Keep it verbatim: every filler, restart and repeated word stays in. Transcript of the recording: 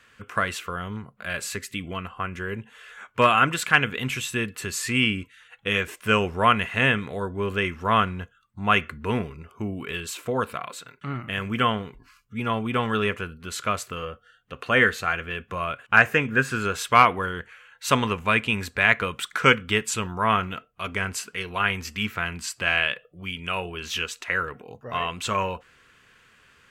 price for him at sixty-one hundred. But I'm just kind of interested to see if they'll run him or will they run Mike Boone, who is four thousand. Mm. And we don't, you know, we don't really have to discuss the, the player side of it, but I think this is a spot where some of the Vikings backups could get some run against a Lions defense that we know is just terrible. Right. Um, so